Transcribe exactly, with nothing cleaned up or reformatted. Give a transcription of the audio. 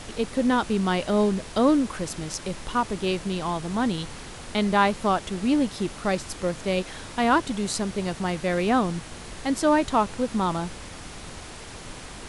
It could not be my own, own Christmas if Papa gave me all the money, and I thought to really keep Christ's birthday, I ought to do something of my very own, and so I talked with Mama.